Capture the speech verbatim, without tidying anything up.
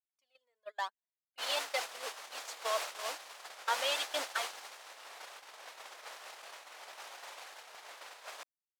ിൽ നിന്നുള്ള P N W beach popcorn, American I